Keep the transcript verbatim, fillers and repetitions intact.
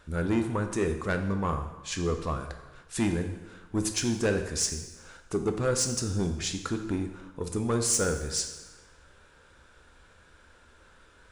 "I leave my dear grandmamma," she replied, feeling, with true delicacy, that the person to whom she could be of the most service